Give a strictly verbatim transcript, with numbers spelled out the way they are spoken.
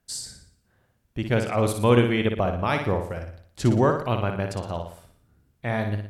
because I was motivated by my girlfriend to work on my mental health. And